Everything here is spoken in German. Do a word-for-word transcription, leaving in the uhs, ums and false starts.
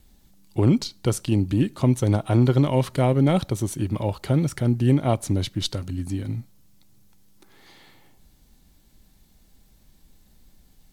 Und das Gen B kommt seiner anderen Aufgabe nach, dass es eben auch kann. Es kann D N A zum Beispiel stabilisieren.